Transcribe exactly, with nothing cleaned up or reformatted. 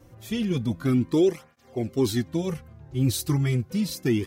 filho do cantor, compositor, instrumentista e